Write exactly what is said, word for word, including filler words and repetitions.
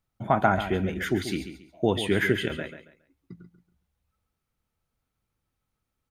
化大学美术系获学士学位。